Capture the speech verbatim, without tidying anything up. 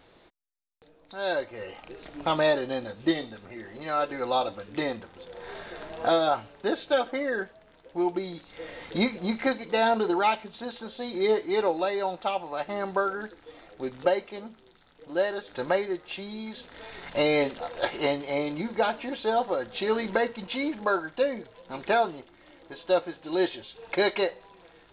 Okay, I'm adding an addendum here. You know, I do a lot of addendums. Uh, this stuff here will be, you, you cook it down to the right consistency, it, it'll lay on top of a hamburger with bacon, lettuce, tomato, cheese, and, and, and you got yourself a chili bacon cheeseburger too. I'm telling you, this stuff is delicious. Cook it.